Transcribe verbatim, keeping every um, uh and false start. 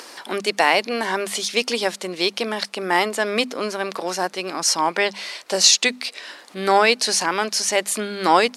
Und die beiden haben sich wirklich auf den Weg gemacht, gemeinsam mit unserem großartigen Ensemble das Stück neu zusammenzusetzen, neu